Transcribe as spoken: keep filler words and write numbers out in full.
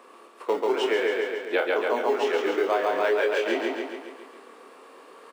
V konkursie, jak to v konkursie vybývají nejlepší,